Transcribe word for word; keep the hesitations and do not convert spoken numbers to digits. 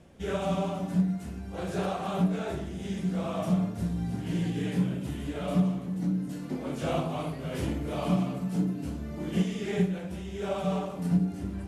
Wajahangaika, uliye na nia